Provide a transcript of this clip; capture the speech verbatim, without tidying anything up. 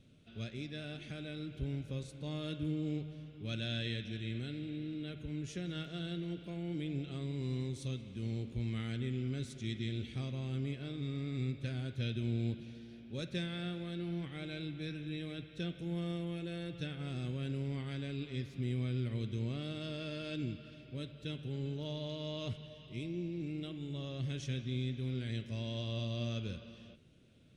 وإذا حللتم فاصطادوا ولا يجرمنكم شنآن قوم أن صدوكم عن المسجد الحرام أن تعتدوا وتعاونوا على البر والتقوى ولا تعاونوا على الإثم والعدوان واتقوا الله إن الله شديد العقاب.